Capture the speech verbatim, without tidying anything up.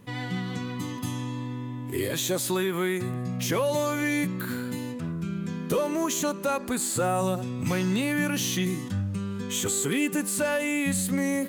Я щасливий чоловік, тому що та писала мені вірші, що світиться її сміх,